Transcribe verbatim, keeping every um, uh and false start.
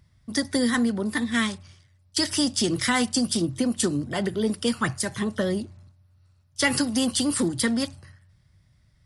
Thứ Tư hai mươi bốn tháng hai, trước khi triển khai chương trình tiêm chủng đã được lên kế hoạch cho tháng tới. Trang thông tin chính phủ cho biết